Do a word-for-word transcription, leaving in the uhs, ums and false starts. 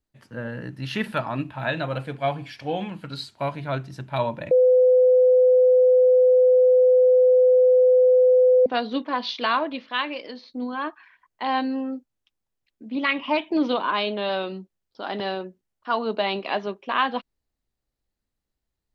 äh, die Schiffe anpeilen, aber dafür brauche ich Strom und für das brauche ich halt diese Powerbank. War super schlau. Die Frage ist nur, ähm, wie lang hält denn so eine, so eine Powerbank? Also klar, du